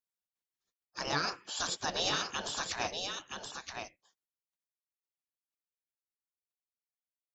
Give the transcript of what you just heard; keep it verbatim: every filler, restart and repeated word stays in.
Allà s'estenia en secret.